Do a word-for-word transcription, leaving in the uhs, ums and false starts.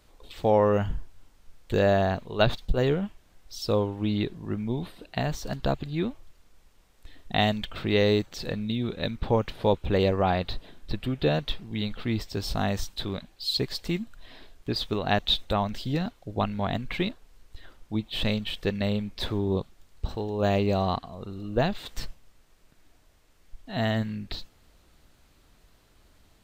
for the left player. So we remove S and W and create a new import for player right. To do that, we increase the size to sixteen. This will add down here one more entry. We change the name to player left, and